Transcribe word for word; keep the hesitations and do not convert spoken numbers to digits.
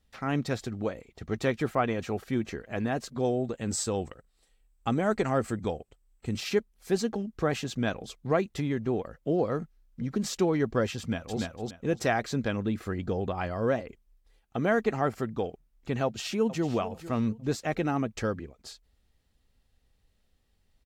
time-tested way to protect your financial future, and that's gold and silver. American Hartford Gold can ship physical precious metals right to your door, or you can store your precious metals, metals in a tax and penalty-free gold I R A. American Hartford Gold can help shield your wealth from this economic turbulence.